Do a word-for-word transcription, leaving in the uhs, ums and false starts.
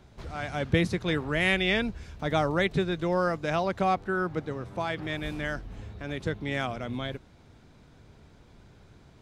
I, I basically ran in. I got right to the door of the helicopter, but there were five men in there, and they took me out. I might have